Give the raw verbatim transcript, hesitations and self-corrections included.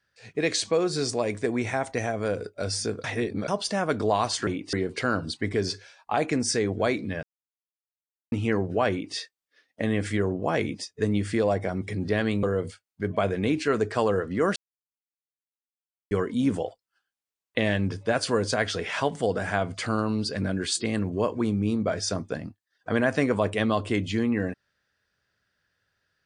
It exposes like that we have to have a, a, it helps to have a glossary of terms, because I can say whiteness and hear white. And if you're white, then you feel like I'm condemning or of by the nature of the color of your, you're evil. And that's where it's actually helpful to have terms and understand what we mean by something. I mean, I think of like M L K Junior and